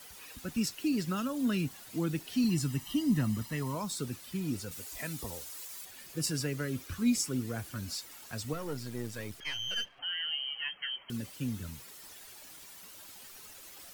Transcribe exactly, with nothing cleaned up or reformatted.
But these keys not only were the keys of the kingdom, but they were also the keys of the temple. This is a very priestly reference, as well as it is a in the kingdom.